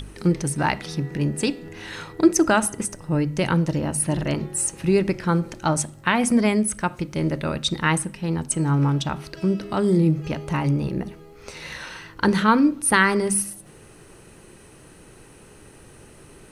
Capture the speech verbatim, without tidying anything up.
und das weibliche Prinzip. Und zu Gast ist heute Andreas Renz, früher bekannt als Eisenrenz, Kapitän der deutschen Eishockey-Nationalmannschaft und Olympiateilnehmer. Anhand seines